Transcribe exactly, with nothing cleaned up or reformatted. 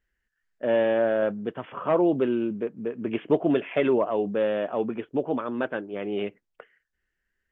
آه، بتفخروا بال... ب- ب- بجسمكم الحلو او ب... او بجسمكم عامه يعني.